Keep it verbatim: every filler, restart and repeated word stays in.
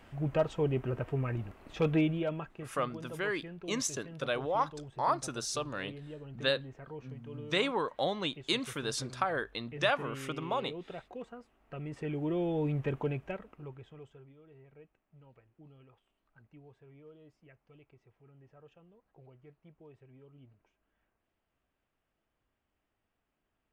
From the very instant that I walked onto the submarine, that they were only in for this entire endeavor for the money. También se logró interconectar lo que son los servidores de red Nopen, uno de los antiguos servidores y actuales que se fueron desarrollando con cualquier tipo de servidor Linux.